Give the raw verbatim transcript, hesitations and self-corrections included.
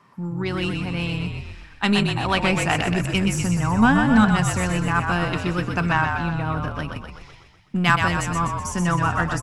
really hitting. I mean, I mean like, like I said, I was in Sonoma, not necessarily Napa. If you look at the map, you know that like Napa and Sonoma are just